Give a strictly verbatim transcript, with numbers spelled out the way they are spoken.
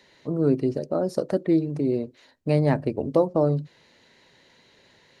Mỗi người thì sẽ có sở thích riêng thì nghe nhạc thì cũng tốt thôi.